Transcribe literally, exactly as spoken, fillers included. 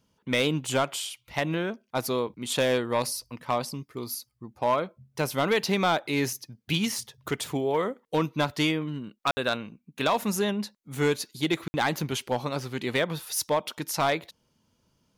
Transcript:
Main Judge Panel, also Michelle, Ross und Carson plus RuPaul. Das Runway-Thema ist Beast Couture und nachdem alle dann gelaufen sind, wird jede Queen einzeln besprochen, also wird ihr Werbespot gezeigt